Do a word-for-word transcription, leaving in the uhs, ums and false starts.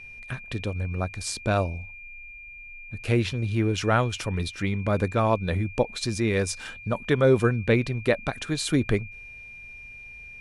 acted on him like a spell. Occasionally he was roused from his dream by the gardener, who boxed his ears, knocked him over, and bade him get back to his sweeping.